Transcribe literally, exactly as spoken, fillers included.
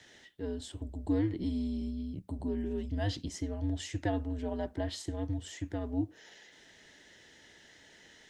heu, sur Google et Google Images et c'est vraiment super beau. Genre la plage, c'est vraiment super beau.